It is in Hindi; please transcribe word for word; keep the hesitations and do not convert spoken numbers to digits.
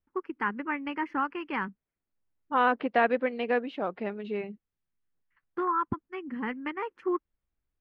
आपको किताबें पढ़ने का शौक है क्या? हाँ, किताबें पढ़ने का भी शौक है मुझे। तो आप अपने घर में ना एक